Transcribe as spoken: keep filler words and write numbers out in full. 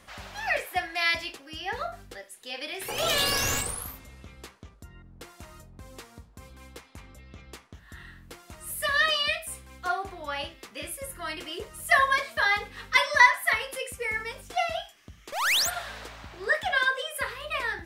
Here's the magic wheel. Let's give it a spin. Science! Oh boy, this is going to be so much fun. I love science experiments, yay! Look at all these items.